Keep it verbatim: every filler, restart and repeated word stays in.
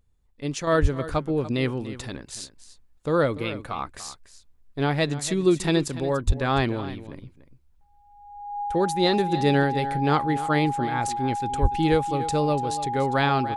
in charge of a couple of naval lieutenants, thorough gamecocks, and I had the two lieutenants aboard to dine one evening. Towards the end of the dinner, they could not refrain from asking if the torpedo flotilla was to go round with